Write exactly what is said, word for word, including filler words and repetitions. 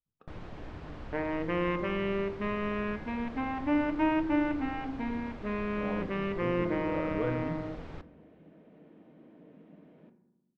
اه، بتختار الالوان دي.